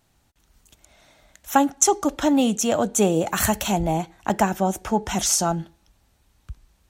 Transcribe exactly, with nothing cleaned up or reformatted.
Faint o gwpaneidiau o de a chacennau a gafodd pob person?